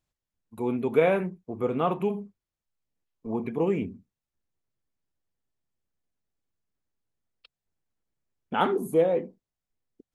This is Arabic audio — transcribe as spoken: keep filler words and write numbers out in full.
جوندوجان وبرناردو ودي بروين. يا عم ازاي؟